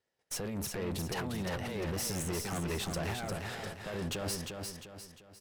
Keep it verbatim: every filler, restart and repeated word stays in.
settings page and telling it, hey, this is the accommodations I have, that adjusts just, just, just.